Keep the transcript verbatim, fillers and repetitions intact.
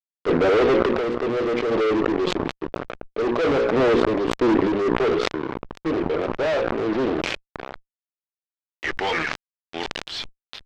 Подбородок только незачем говорить о себе. Рука наткнулась на густую длинную пояс. Или борода, но извините. Не помню.